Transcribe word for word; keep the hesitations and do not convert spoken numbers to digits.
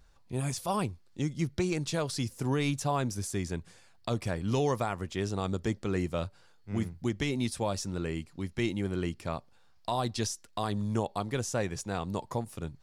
You know, it's fine. You, you've beaten Chelsea three times this season. Okay, law of averages, and I'm a big believer. Mm. We've we've beaten you twice in the league. We've beaten you in the League Cup. I just, I'm not, I'm going to say this now, I'm not confident.